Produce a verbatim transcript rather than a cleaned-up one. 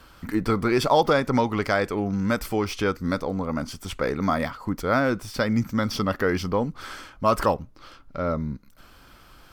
Er, er is altijd de mogelijkheid om met voice chat met andere mensen te spelen. Maar ja, goed, hè, het zijn niet mensen naar keuze dan. Maar het kan. Um,